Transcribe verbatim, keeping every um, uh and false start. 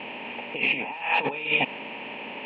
If you have to wait